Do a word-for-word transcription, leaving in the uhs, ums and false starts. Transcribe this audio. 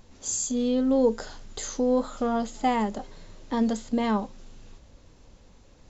She looked to her side and smiled.